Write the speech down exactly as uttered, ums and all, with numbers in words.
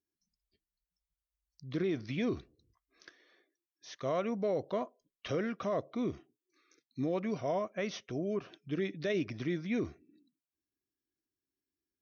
Drevju. Skal du baka tølv kaku, må du ha ei stor deigdrivju.